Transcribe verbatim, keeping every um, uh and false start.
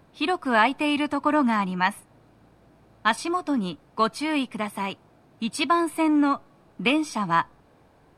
広く空いているところがあります。足元にご注意ください。いちばん線の電車は